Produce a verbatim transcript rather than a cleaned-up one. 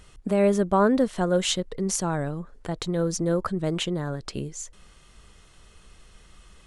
There is a bond of fellowship in sorrow that knows no conventionalities.